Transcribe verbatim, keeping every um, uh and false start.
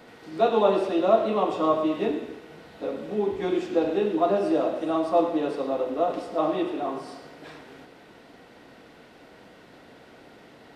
Ve dolayısıyla İmam Şafii'nin e, bu görüşlerinin Malezya finansal piyasalarında İslami finans